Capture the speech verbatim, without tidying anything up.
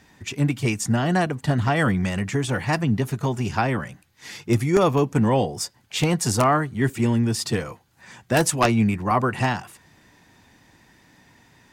which indicates nine out of ten hiring managers are having difficulty hiring. If you have open roles, chances are you're feeling this too. That's why you need Robert Half.